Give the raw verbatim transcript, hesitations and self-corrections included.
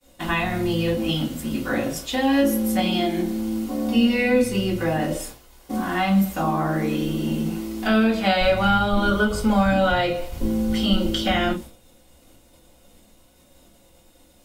Hire me to paint zebras. Just saying. Dear zebras, I'm sorry. Okay, well, it looks more like pink camp.